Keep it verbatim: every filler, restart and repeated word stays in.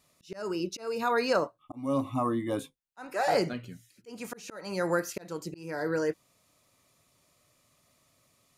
Joey. Joey, how are you? I'm well. How are you guys? I'm good. Thank you. Thank you for shortening your work schedule to be here. I really